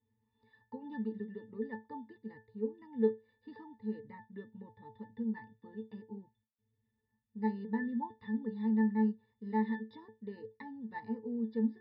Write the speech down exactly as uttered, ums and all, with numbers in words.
cũng như bị lực lượng đối lập công kích là thiếu năng lực khi không thể đạt được một thỏa thuận thương mại với e u. Ngày ba mươi mốt tháng mười hai năm nay là hạn chót để Anh và e u chấm dứt